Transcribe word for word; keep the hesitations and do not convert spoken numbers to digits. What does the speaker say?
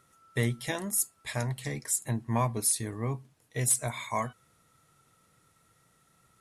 Bacons, pancakes and maple syrup is a hearty